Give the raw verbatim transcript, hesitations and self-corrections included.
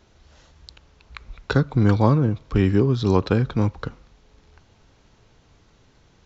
как у миланы появилась золотая кнопка